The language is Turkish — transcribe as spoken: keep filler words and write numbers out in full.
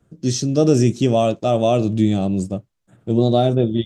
dışında da zeki varlıklar vardı dünyamızda. Ve buna dair de bir